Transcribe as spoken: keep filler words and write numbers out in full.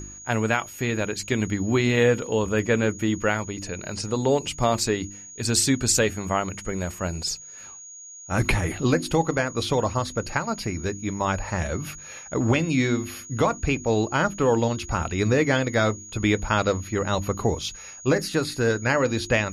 and without fear that it's going to be weird or they're going to be browbeaten. And so the launch party is a super safe environment to bring their friends. Okay, let's talk about the sort of hospitality that you might have when you've got people after a launch party and they're going to go to be a part of your Alpha course. Let's just uh, narrow this down